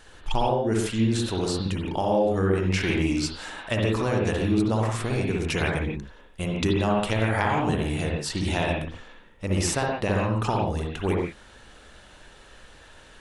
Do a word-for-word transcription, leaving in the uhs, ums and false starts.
Paul refused to listen to all her entreaties and declared that he was not afraid of the dragon and did not care how many heads he had, and he sat down calmly to wait.